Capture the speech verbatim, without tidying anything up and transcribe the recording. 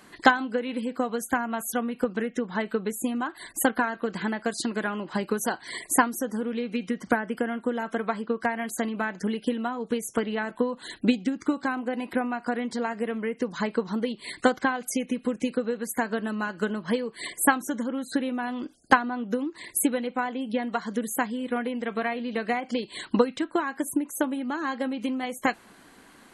काम गरिरहेको अवस्थामा श्रमिकको मृत्यु भएको विषयमा सरकारको ध्यानाकर्षण गराउनु भएको छ। सांसदहरूले विद्युत प्राधिकरणको लापरवाहीको कारण शनिबार धुलिखेलमा उपेश परियारको विद्युतको काम गर्ने क्रममा करेन्ट लागेर मृत्यु भएको भन्दै तत्काल क्षतिपूर्तिको व्यवस्था गर्न माग गर्नुभयो। सांसदहरू सूर्यमान तामाङदुङ, शिव नेपाली, ज्ञान बहादुर शाही, रणेन्द्र बराइली लगायतले बैठकको आकस्मिक समयमा आगामी दिनमा यस्ता